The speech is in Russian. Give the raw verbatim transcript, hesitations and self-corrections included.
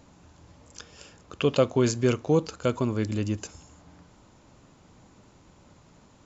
кто такой сберкот как он выглядит